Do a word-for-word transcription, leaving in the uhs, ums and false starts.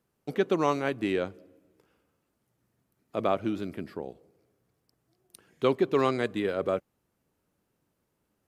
Don't get the wrong idea about who's in control. Don't get the wrong idea about